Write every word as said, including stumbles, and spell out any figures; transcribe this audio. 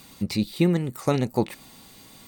into human clinical